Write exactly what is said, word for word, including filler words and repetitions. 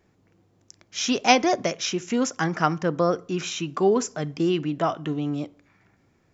she added that she feels uncomfortable if she goes a day without doing it